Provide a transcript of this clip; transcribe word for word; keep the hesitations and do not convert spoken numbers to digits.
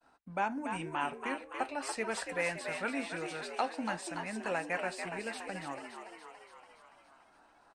Va morir màrtir per les seves creences religioses al començament de la Guerra Civil espanyola.